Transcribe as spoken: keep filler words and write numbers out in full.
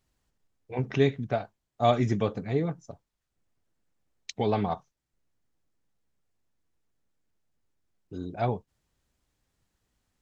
وان كليك بتاع اه ايزي بutton، ايوه صح. والله ما اعرف. الاول.